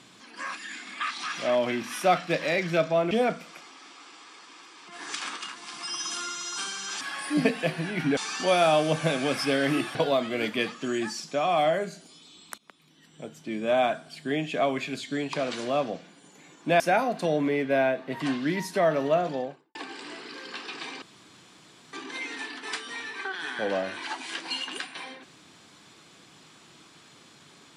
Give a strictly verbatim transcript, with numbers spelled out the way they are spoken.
Oh, he sucked the eggs up on the ship. You know, well, was there any... Oh, I'm going to get three stars. Let's do that. Screenshot. Oh, we should have screenshotted the level. Now, Sal told me that if you restart a level... Hold on.